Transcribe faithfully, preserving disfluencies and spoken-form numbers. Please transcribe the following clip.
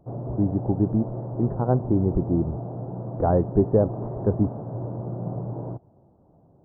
Risikogebiet in Quarantäne begeben. Galt bisher, dass sich